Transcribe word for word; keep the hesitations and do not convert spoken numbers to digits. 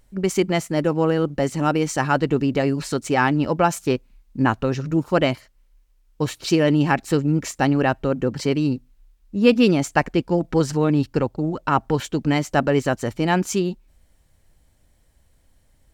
by si dnes nedovolil bezhlavě sahat do výdajů v sociální oblasti, natož v důchodech. Ostřílený harcovník Staňura to dobře ví. Jedině s taktikou pozvolných kroků a postupné stabilizace financí